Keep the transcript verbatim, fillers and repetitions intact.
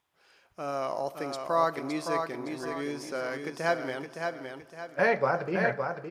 Uh, all things uh, prog all and music Prague and music reviews. Uh, good to have you, man. Good to have you, man. Hey, glad to be here. Glad to be.